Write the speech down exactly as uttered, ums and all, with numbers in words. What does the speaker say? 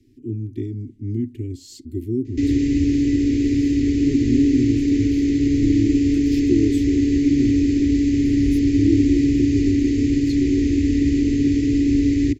um dem Mythos gewogen zu